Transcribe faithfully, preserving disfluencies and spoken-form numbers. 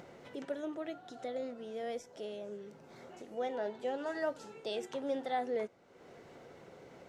Y perdón por quitar el video, es que, bueno, yo no lo quité, es que mientras les